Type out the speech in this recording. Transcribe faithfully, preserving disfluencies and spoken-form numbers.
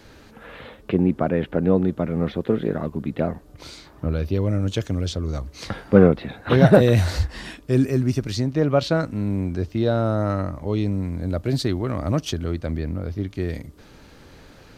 que ni para el español ni para nosotros era algo vital. No, le decía buenas noches que no le he saludado. Buenas noches. Oiga, eh, el, el vicepresidente del Barça mmm, decía hoy en, en la prensa, y bueno, anoche lo oí también, ¿no? Decir que